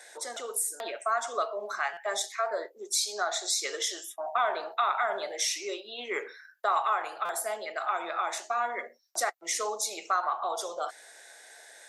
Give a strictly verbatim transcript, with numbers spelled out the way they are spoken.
正就此也发出了公函，但是它的日期呢是写的是从二零二二年的十月一日到二零二三年的二月二十八日，暂停收寄发往澳洲的。